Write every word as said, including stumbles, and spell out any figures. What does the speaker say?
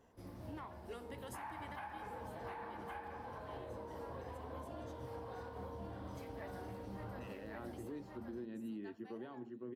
No, non perché lo sapevi da prima. Eh, anche questo bisogna dire, ci proviamo, ci proviamo.